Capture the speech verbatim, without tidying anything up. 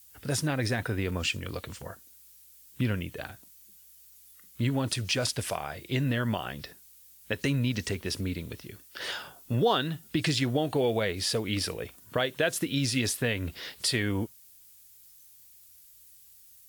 But that's not exactly the emotion you're looking for. You don't need that. You want to justify in their mind that they need to take this meeting with you. One, because you won't go away so easily, right? That's the easiest thing to